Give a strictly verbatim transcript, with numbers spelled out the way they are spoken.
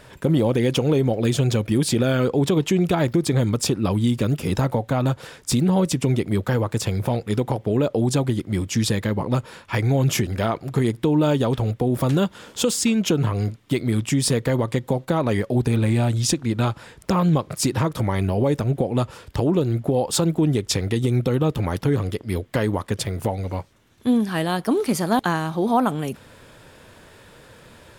咁而我哋嘅總理莫里遜就表示咧，澳洲嘅專家亦都正係密切留意緊其他國家啦展開接種疫苗計劃嘅情況，嚟到確保咧澳洲嘅疫苗注射計劃咧係安全噶。佢亦都咧有同部分咧率先進行疫苗注射計劃嘅國家，例如奧地利啊、以色列啊、丹麥、捷克同埋挪威等國啦，討論過新冠疫情嘅應對啦，同埋推行疫苗計劃嘅情況噶噃。嗯，係啦，咁其實咧誒，好可能嚟。